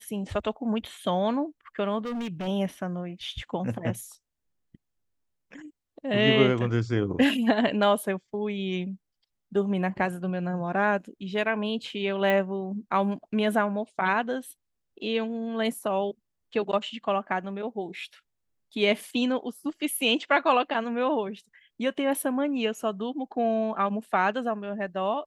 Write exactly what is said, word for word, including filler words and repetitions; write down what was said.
Sim, só tô com muito sono, porque eu não dormi bem essa noite, te confesso. O que foi que Eita. aconteceu? Nossa, eu fui dormir na casa do meu namorado e geralmente eu levo alm- minhas almofadas e um lençol que eu gosto de colocar no meu rosto, que é fino o suficiente para colocar no meu rosto. E eu tenho essa mania, eu só durmo com almofadas ao meu redor